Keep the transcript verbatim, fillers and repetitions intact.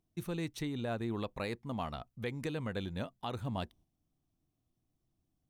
പ്രതിഫലേച്ഛയില്ലാതെയുള്ള പ്രയത്നമാണ് വെങ്കല മെഡലിന് അർഹമാ